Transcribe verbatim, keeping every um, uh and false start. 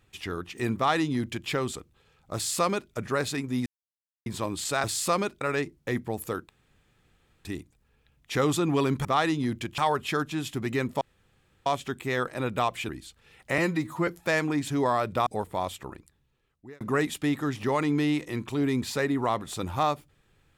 Church inviting you to Chosen, a summit addressing these needs on Saturday, April thirteenth. Chosen will inviting you to our churches to begin foster care and adoptions and equip families who are adopting or fostering. We have great speakers joining me, including Sadie Robertson Huff,